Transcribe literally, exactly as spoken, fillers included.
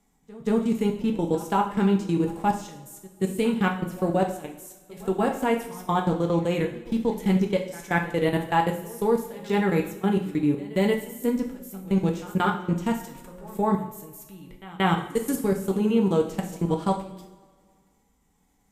Don't you think people will stop coming to you with questions? The same happens for websites. If the websites respond a little later, people tend to get distracted, and if that is the source that generates money for you, then it's a sin to put something which is not contested for performance and speed. Now, this is where Selenium load testing will help you